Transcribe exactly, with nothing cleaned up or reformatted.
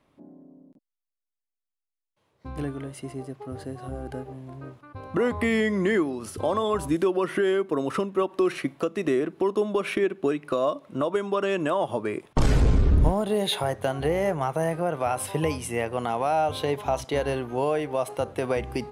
এগুলো সিসিজে প্রসেস হয়। Breaking news! Honours দ্বিতীয় বর্ষে প্রমোশনপ্রাপ্ত শিক্ষার্থীদের প্রথম বর্ষের পরীক্ষা নভেম্বরে নেওয়া হবে। ওরে শয়তান রে, মাথায় একবার বাস ফেলেইছে, এখন আবার সেই ফার্স্ট ইয়ারের বই বস্তাতে বাইর করতে